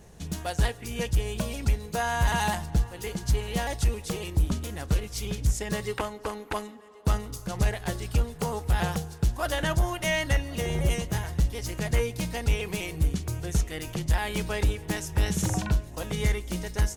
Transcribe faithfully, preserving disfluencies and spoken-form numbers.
ba zafi yake yi min ba bale in ce ya cuce ni ina barci sai na ji kwan kwan kwan kwan kamar a jikin kofa ko da na bude lalle ke ce kadai kika neme ni fuskar ki ta yi bari fes fes kwalliyar ki ta tas